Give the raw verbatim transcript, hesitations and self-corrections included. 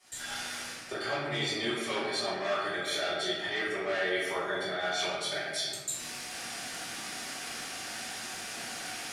The company's new focus on marketing strategy paved the way for international expansion.